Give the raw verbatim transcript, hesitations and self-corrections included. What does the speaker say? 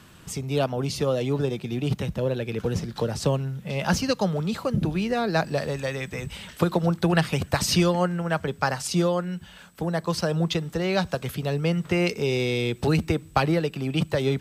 Cindy, a Mauricio Dayub del Equilibrista, esta obra a la que le pones el corazón. Eh, ¿Ha sido como un hijo en tu vida? La, la, la, la, la, ¿Fue como un, tuvo una gestación, una preparación? ¿Fue una cosa de mucha entrega hasta que finalmente eh, pudiste parir al Equilibrista y hoy